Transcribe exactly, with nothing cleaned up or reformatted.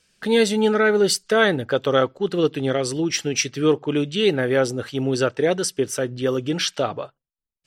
Князю не нравилась тайна, которая окутывала эту неразлучную четверку людей, навязанных ему из отряда спецотдела Генштаба.